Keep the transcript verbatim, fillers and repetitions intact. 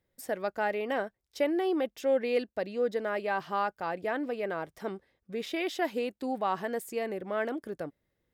सर्वकारेण Chennai metro rail परियोजनायाः कार्यान्वयनार्थं विशेषहेतु वाहनस्य निर्माणं कृतम्।